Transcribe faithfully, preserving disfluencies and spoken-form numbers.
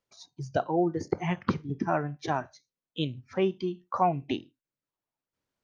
is the oldest active Lutheran church in Fayette County.